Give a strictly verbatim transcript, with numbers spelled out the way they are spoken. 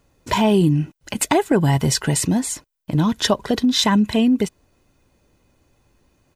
Pain. It's everywhere this Christmas. In our chocolate and champagne biscuits.